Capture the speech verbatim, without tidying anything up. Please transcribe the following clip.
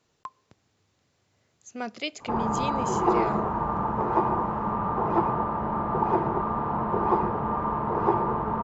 смотреть комедийный сериал